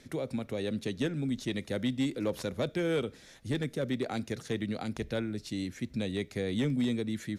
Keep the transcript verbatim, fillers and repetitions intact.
tu ak matuwaayam ca jël mu ngi ci yéen kabi di l'observateur yéen kabi di enquête xëy di ñu enquêtal ci fitna yeeg yëngu-yëngal yi fi